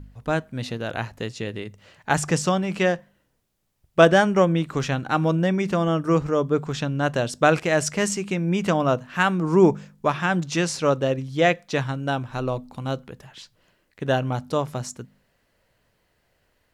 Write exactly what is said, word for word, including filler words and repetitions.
صحبت میشه در عهد جدید از کسانی که بدن را میکشند اما نمیتوانند روح را بکشند. نترس، بلکه از کسی که میتواند هم روح و هم جسم را در یک جهنم هلاک کند بترس. که در متی فصل